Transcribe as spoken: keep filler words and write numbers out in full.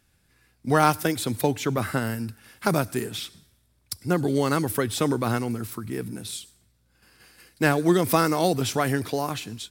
where I think some folks are behind. How about this? Number one, I'm afraid some are behind on their forgiveness. Now, we're going to find all this right here in Colossians.